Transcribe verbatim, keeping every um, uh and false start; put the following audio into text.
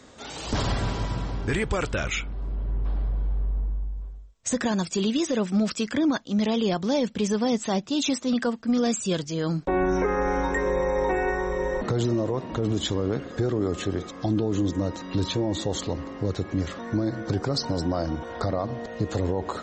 Репортаж. С экранов телевизоров муфтий Крыма Эмирали Аблаев призывает соотечественников к милосердию. Каждый народ, каждый человек, в первую очередь, он должен знать, для чего он сослан в этот мир. Мы прекрасно знаем Коран и пророк